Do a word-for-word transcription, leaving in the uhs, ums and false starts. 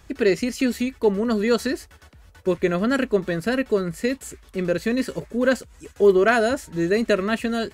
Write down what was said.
y predecir sí o sí como unos dioses, porque nos van a recompensar con sets en versiones oscuras o doradas de The International